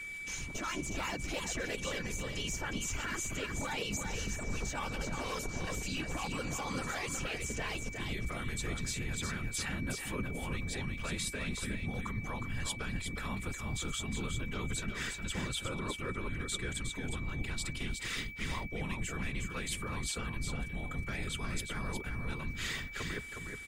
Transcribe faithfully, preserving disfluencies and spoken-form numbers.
trying to get a picture and a glimpse of these fantastic waves, which are going to cause a few problems on the roads here today. The Environment Agency has around ten flood warnings in place. They include Morecambe, Brom, Hesbank and Carnforth, also Sunderland and Overton, as well as further up the river looking at Skirton Pool and Lancaster Quay. Meanwhile, warnings remain in place for outside and North Morecambe Bay, as well as Barrow and Millen. Cumbria, Cumbria.